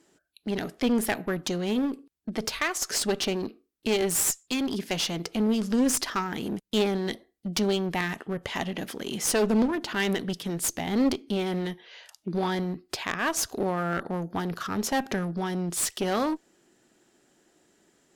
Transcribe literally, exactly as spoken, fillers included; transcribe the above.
you know, things that we're doing, the task switching is inefficient and we lose time in doing that repetitively. So the more time that we can spend in one task or or one concept or one skill,